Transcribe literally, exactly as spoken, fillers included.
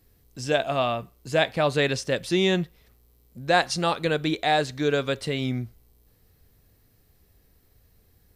uh, Zach Calzada steps in, that's not going to be as good of a team